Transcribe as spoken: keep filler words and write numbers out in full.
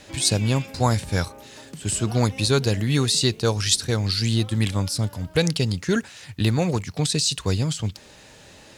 plus amiens point f r. Ce second épisode a lui aussi été enregistré en juillet deux mille vingt-cinq en pleine canicule. Les membres du Conseil citoyen sont